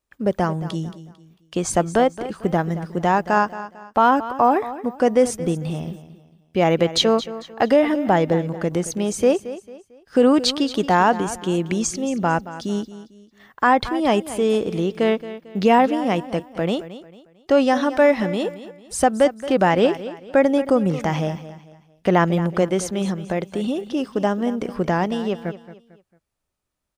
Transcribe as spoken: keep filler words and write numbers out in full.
بتاؤں گی کہ سبت خداوند خدا کا پاک اور مقدس دن ہے۔ پیارے بچوں، اگر ہم بائبل مقدس میں سے خروج کی کتاب اس کے بیسویں باب کی آٹھویں آیت سے لے کر گیارہویں آیت تک پڑھیں تو یہاں پر ہمیں سبت کے بارے پڑھنے کو ملتا ہے۔ کلام مقدس میں ہم پڑھتے ہیں کہ خداوند خدا نے یہ